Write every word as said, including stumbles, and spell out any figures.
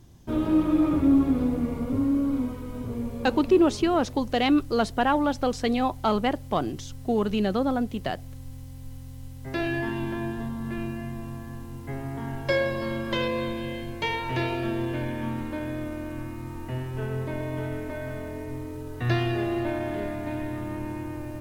A continuació escoltarem les paraules del senyor Albert Pons, coordinador de l'entitat.